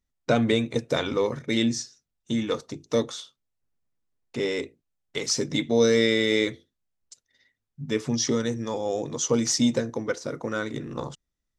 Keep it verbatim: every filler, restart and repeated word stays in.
También están los Reels y los TikToks, que ese tipo de, de funciones no, no solicitan conversar con alguien, no